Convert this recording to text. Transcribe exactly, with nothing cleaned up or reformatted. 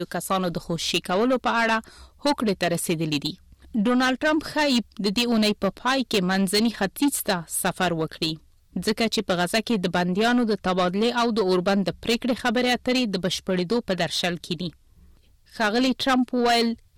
کسانو د خوشي کولو په اړه هوکړې ته رسیدلی دي. ډونالد ټرمپ ښایي د دې اونۍ په پای کې منځني ختیځ ته سفر وکړي، ځکه چې په غزه کې د بندیانو د تبادلې او د اوربند د پریکړې خبرې اترې د بشپړېدو په درشل کې دي. ښاغلی ټرمپ وویل